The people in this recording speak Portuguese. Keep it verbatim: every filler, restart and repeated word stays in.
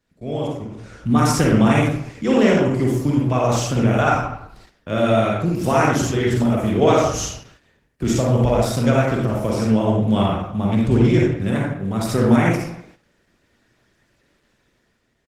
Encontro, Mastermind. E eu lembro que eu fui no Palácio Tangará uh, com vários players maravilhosos. Eu estava no Palácio Tangará, que eu estava fazendo lá uma, uma mentoria, né? O Mastermind.